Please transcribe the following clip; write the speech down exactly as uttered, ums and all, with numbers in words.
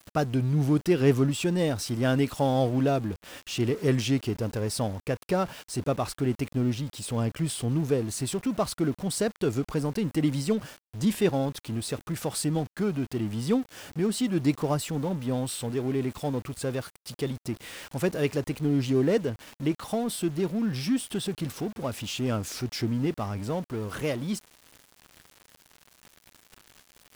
pas de nouveauté révolutionnaire. S'il y a un écran enroulable chez les L G qui est intéressant en quatre K, c'est pas parce que les technologies qui sont incluses sont nouvelles, c'est surtout parce que le concept veut présenter une télévision différente, qui ne sert plus forcément que de télévision, mais aussi de décoration d'ambiance, sans dérouler l'écran dans toute sa verticalité. En fait, avec la technologie O L E D, l'écran se déroule juste ce qu'il faut pour afficher un feu de cheminée, par exemple, réaliste,